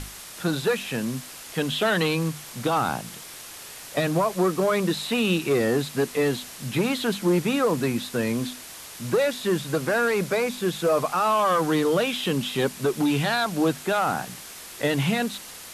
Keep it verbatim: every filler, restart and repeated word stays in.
position concerning God. And what we're going to see is that as Jesus revealed these things, this is the very basis of our relationship that we have with God. And hence,